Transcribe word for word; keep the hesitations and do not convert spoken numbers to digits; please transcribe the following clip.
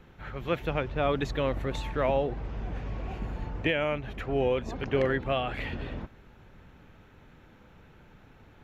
I've left the hotel, just going for a stroll down towards Midori Park.